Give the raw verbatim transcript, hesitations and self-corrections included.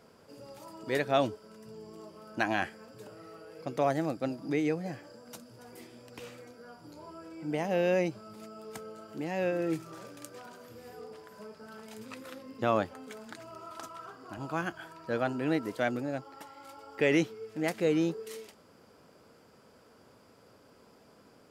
Bế được không? Nặng à? Con to nhé mà con bế yếu nha. Em bé ơi, bé ơi. Rồi, nắng quá. Rồi con đứng lên để cho em đứng lên con. Cười đi, em bé cười đi.